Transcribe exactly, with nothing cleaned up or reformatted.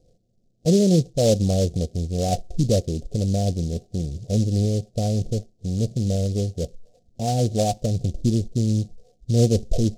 Anyone who's followed Mars missions in the last two decades can imagine this scene. Engineers, scientists, and mission managers with eyes locked on computer screens, nervous pacing